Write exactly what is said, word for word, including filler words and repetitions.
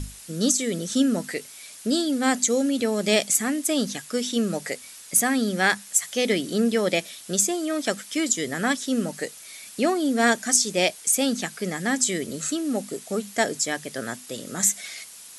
にじゅうにひんもく、にいは調味料でさんぜんひゃくひんもく、さんいは酒類飲料でにせんよんひゃくきゅうじゅうななひんもく、よんいは菓子でせんひゃくななじゅうにひんもく、こういった内訳となっています。